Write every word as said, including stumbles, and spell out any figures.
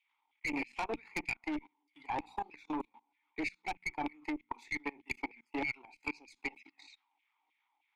En estado vegetativo y a ojo desnudo es prácticamente imposible diferenciar las tres especies.